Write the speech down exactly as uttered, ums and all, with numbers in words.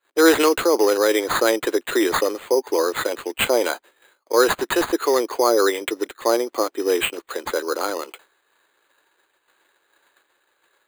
There is no trouble in writing a scientific treatise on the folklore of central China, or a statistical inquiry into the declining population of Prince Edward Island.